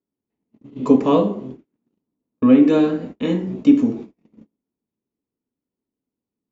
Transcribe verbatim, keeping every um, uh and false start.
Gopal, Ranga and Tipu.